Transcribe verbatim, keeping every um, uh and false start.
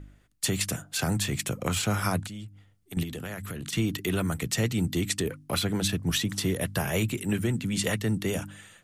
tekster, sangtekster, og så har de en litterær kvalitet, eller man kan tage dine digte, og så kan man sætte musik til, at der ikke nødvendigvis er den der